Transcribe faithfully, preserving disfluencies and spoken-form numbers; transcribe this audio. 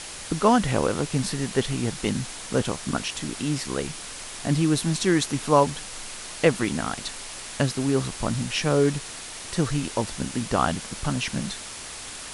The god, however, considered that he had been let off much too easily, and he was mysteriously flogged every night, as the weals upon him showed, till he ultimately died of the punishment.